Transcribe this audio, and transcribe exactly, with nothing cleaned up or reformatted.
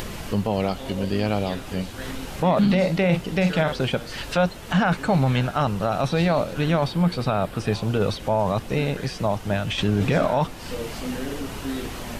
de bara ackumulerar allting. Bra, det, det, det kan jag absolut köpa. För att här kommer min andra, alltså jag, jag som också så här, precis som du har sparat i, i snart mer än tjugo år.